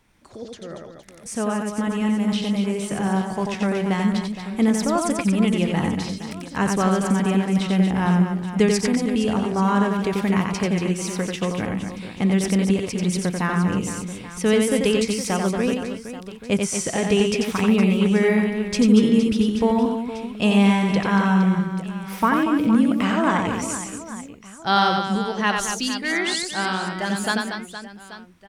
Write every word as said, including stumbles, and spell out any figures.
cultural. So as Marian mentioned, it is a cultural event and as well as a community event. As well as Marian mentioned, um, there's going to be a lot of different activities for children, and there's going to be activities for families. So it's a day to celebrate. It's a day to find your neighbor, to meet new people, and um, find new allies. Uh, we will have speakers, um, danzantes.